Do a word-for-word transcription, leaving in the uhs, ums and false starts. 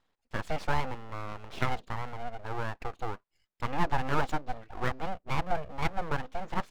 كان في شويه من من شغل كمان اللي هو كوكو كان يقدر ان هو يسجل، وبعدين لعبنا لعبنا مرتين في نفس